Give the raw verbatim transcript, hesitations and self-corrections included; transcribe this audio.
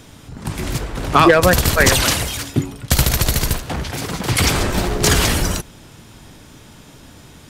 Aa. Yavaş yavaş.